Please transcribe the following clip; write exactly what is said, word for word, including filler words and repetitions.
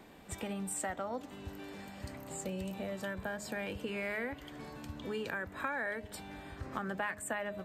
It's getting settled. See, here's our bus right here. We are parked on the back side of a